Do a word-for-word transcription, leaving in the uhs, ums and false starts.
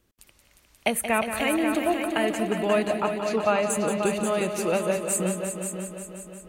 Es gab keinen Druck, alte Gebäude abzureißen und durch neue zu ersetzen.